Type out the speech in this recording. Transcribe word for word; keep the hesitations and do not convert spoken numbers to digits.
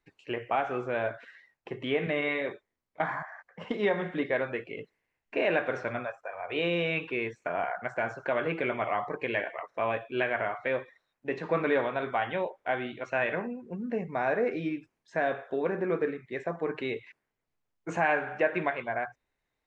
¿qué le pasa? O sea, ¿qué tiene? Ah, y ya me explicaron de que, que la persona no estaba bien, que estaba, no estaba en sus cabales y que lo amarraban porque le agarraba, le agarraba feo. De hecho, cuando le llevaban al baño, había, o sea, era un, un desmadre y, o sea, pobres de los de limpieza porque, o sea, ya te imaginarás.